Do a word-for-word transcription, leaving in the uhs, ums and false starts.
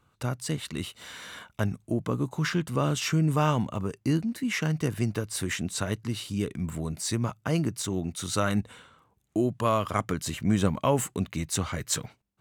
Tatsächlich, an Opa gekuschelt war es schön warm, aber irgendwie scheint der Winter zwischenzeitlich hier im Wohnzimmer eingezogen zu sein. Opa rappelt sich mühsam auf und geht zur Heizung.